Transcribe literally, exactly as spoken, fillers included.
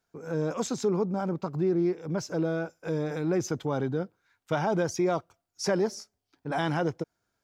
أسس الهدنة أنا بتقديري مسألة ليست واردة، فهذا سياق سلس الآن. هذا